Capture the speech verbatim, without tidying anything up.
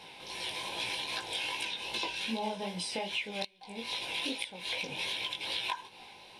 more than saturated, it's okay.